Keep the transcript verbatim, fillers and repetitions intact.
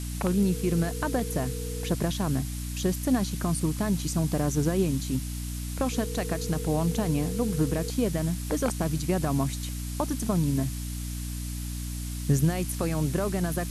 Po linii firmy A B C. Przepraszamy, wszyscy nasi konsultanci są teraz zajęci. Proszę czekać na połączenie lub wybrać jeden, by zostawić wiadomość. Oddzwonimy. Znajdź swoją drogę na zakupy.